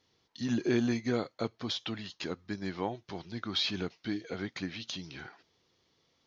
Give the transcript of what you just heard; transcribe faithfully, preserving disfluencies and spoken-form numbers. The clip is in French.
Il est légat apostolique à Bénévent pour négocier la paix avec les Vikings.